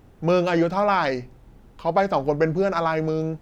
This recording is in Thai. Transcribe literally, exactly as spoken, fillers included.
มึงอายุเท่าไหร่เขาไปสองคนเป็นเพื่อนอะไรมึง